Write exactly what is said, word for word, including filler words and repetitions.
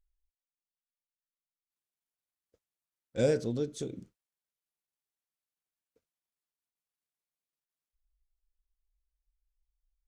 Evet, o da çok...